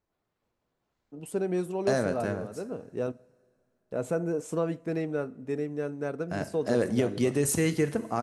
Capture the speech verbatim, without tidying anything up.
Bu sene mezun oluyorsun Evet, galiba evet. değil mi? Yani, ya sen de sınav ilk deneyimler, deneyimleyenlerden birisi E, olacaksın Evet, yok galiba. Y D S'ye girdim.